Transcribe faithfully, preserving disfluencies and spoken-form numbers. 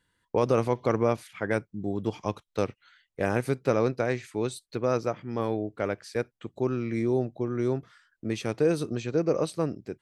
واقدر افكر بقى في حاجات بوضوح اكتر. يعني عارف انت لو انت عايش في وسط بقى زحمة وكلاكسيات كل يوم كل يوم، مش هتقدر مش هتقدر اصلا